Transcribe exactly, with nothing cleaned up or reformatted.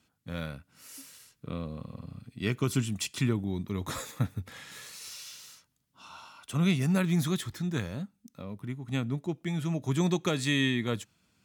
예, 어, 옛 것을 좀 지키려고 노력하는. 저는 그냥 옛날 빙수가 좋던데. 어, 그리고 그냥 눈꽃 빙수 뭐 그 정도까지가